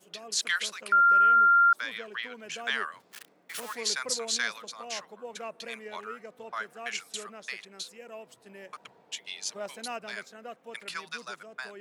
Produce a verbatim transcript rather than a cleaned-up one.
scarcely convey a Rio de Janeiro. Before he sent some sailors on shore to obtain water by permissions from natives, but the Portuguese imposed them and killed eleven men.